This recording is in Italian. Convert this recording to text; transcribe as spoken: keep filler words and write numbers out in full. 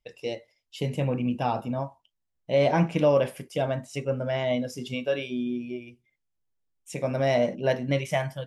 perché ci sentiamo limitati, no? E anche loro effettivamente, secondo me, i nostri genitori, secondo me, la- ne risentono